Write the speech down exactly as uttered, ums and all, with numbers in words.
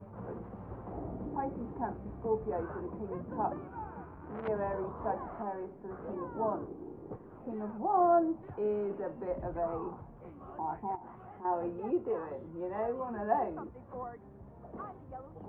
Pisces, Cancer, Scorpio for the King of Cups. Leo, Aries, Sagittarius for the King of Wands. King of Wands is a bit of a, uh-huh, how are you doing? You know, one of those.